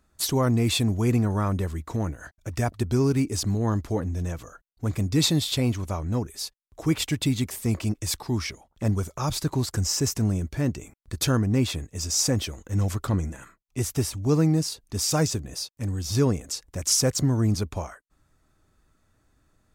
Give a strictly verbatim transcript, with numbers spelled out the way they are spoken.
To our nation waiting around every corner, adaptability is more important than ever. When conditions change without notice, quick strategic thinking is crucial. And with obstacles consistently impending, determination is essential in overcoming them. It's this willingness, decisiveness, and resilience that sets Marines apart.